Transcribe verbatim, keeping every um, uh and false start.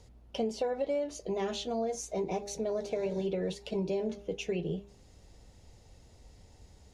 Conservatives, nationalists, and ex-military leaders condemned the treaty.